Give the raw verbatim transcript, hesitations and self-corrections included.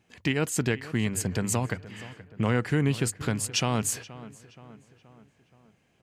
Die Ärzte der Queen sind in Sorge. Neuer König ist Prinz Charles.